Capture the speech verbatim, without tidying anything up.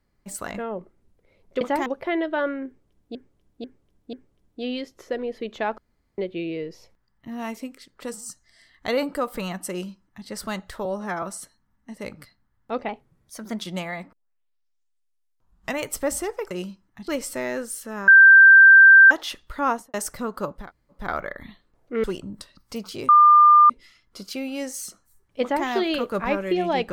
Nicely. Oh. What, that, kind, what kind of, um, you, you, you, you used semi-sweet chocolate? What did you use? Uh, I think just, I didn't go fancy. I just went Toll House, I think. Okay. Something generic. And it specifically actually says uh, Dutch processed cocoa pow- powder, mm. sweetened. Did you, did you use, it's what actually, kind of cocoa powder I feel like